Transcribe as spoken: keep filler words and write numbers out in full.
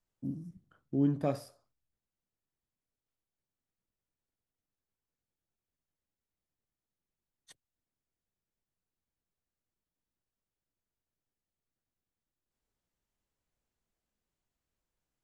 Ou une tasse.